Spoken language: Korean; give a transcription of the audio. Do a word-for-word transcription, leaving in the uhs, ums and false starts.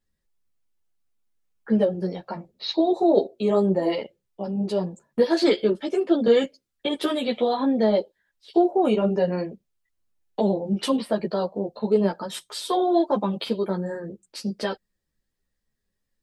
근데 완전 약간 소호 이런데 완전 근데 사실 여기 패딩턴도 일, 일존이기도 한데 소호 이런 데는 어 엄청 비싸기도 하고 거기는 약간 숙소가 많기보다는 진짜